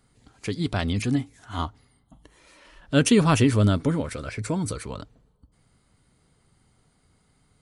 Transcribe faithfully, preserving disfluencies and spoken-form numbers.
这一百年之内啊。呃，这句话谁说呢？不是我说的，是庄子说的。